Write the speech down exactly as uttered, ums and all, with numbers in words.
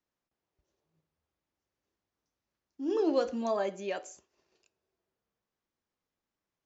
Ну вот молодец